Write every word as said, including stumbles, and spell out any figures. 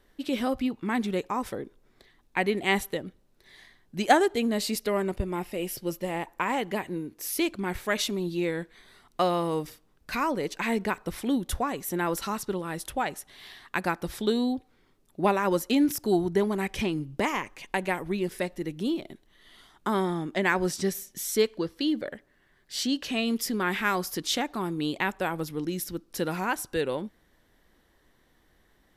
We can help you. Mind you, they offered. I didn't ask them. The other thing that she's throwing up in my face was that I had gotten sick my freshman year of college. I had got the flu twice and I was hospitalized twice. I got the flu while I was in school. Then when I came back, I got reinfected again. Um, and I was just sick with fever. She came to my house to check on me after I was released with, to the hospital.